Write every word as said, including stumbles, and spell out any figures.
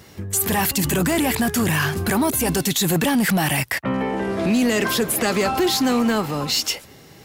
Sprawdź w drogeriach Natura. Promocja dotyczy wybranych marek. Miller przedstawia pyszną nowość.